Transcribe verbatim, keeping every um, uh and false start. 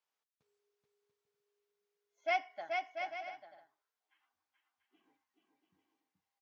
sept, sept, sept, sept.